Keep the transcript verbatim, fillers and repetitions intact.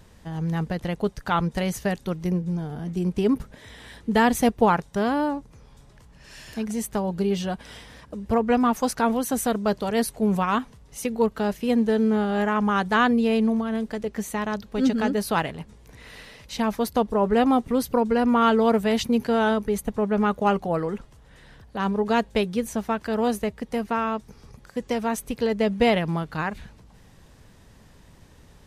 Ne-am petrecut cam trei sferturi din, din timp, dar se poartă, există o grijă. Problema a fost că am vrut să sărbătoresc cumva, sigur că fiind în Ramadan, ei nu mănâncă decât seara după ce uh-huh. cade soarele. Și a fost o problemă, plus problema lor veșnică este problema cu alcoolul. L-am rugat pe ghid să facă rost de câteva, câteva sticle de bere măcar.